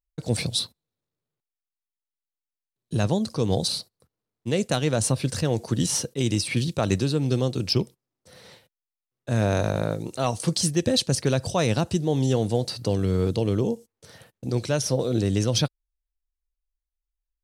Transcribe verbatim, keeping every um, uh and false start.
confiance. La vente commence. Nate arrive à s'infiltrer en coulisses et il est suivi par les deux hommes de main de Joe. Euh, alors, il faut qu'il se dépêche parce que la croix est rapidement mise en vente dans le, dans le lot. Donc là, les, les enchères